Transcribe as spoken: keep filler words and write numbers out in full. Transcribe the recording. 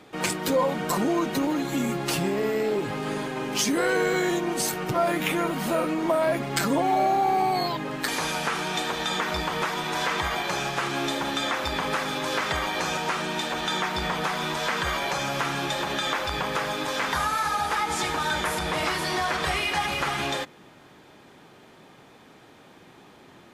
Kto gudu ike Jeans bigger than my cock. All that she wants is another baby.